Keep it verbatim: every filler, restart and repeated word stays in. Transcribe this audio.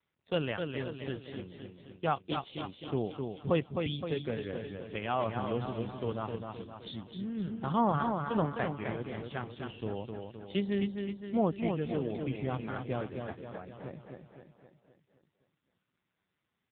这两件事情要一起做，会逼这个人得要很多事情做到很仔细。嗯，然后啊，这种感觉有点像是说，其实默剧就是我必须要拿掉一个感官。